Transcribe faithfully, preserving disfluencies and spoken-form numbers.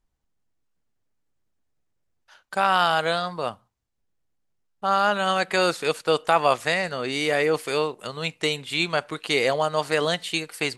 Caramba! Ah, não, é que eu, eu, eu tava vendo e aí eu, eu, eu não entendi, mas por quê? É uma novela antiga que fez